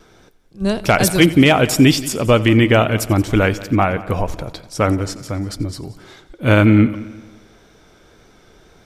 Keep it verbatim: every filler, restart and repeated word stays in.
Ne? Klar, also, es bringt mehr als nichts, aber weniger, als man vielleicht mal gehofft hat. Sagen wir es, sagen wir es mal so. Ähm,